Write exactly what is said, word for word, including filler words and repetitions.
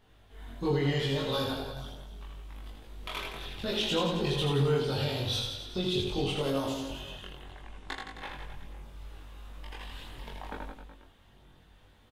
we'll be using it later. Next job is to remove the hands. These just pull straight off.